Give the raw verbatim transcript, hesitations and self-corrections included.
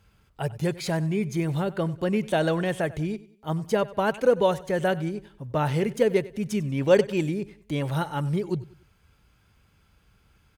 अध्यक्षांनी जेव्हा कंपनी चालवण्यासाठी आमच्या पात्र बॉसच्या जागी बाहेरच्या व्यक्तीची निवड केली तेव्हा आम्ही उद्